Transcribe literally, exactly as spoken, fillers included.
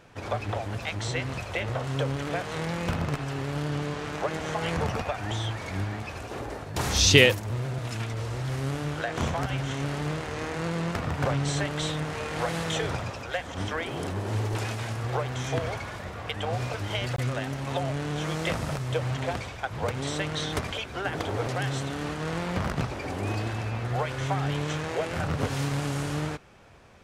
Bakom exit dennoch dunkler. Right five over bumps. Shit. Left five. Right six. Right two. Left three. Right four. Into open head left long through dennoch dunkler. And right six. Keep left over crest. Right five. one hundred.